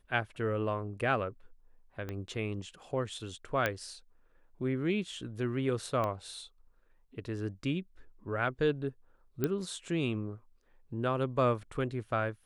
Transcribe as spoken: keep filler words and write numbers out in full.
After a long gallop, having changed horses twice, we reach the Rio Sauce. It is a deep, rapid, little stream, not above twenty-five